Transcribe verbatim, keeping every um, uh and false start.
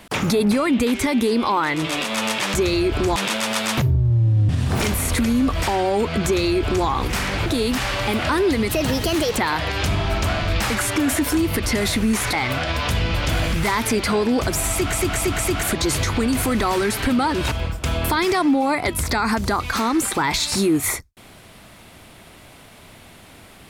Get your data game on day long and stream all day long. Gig and unlimited weekend data exclusively for tertiary spend. That's a total of six thousand six hundred sixty-six for just twenty-four dollars per month. Find out more at starhub dot com slash youth.